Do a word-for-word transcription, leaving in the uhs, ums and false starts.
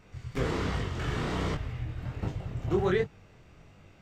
如果你